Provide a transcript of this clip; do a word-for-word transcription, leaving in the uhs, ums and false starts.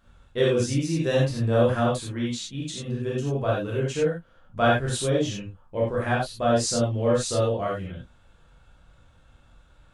It was easy then to know how to reach each individual by literature, by persuasion, or perhaps by some more subtle argument.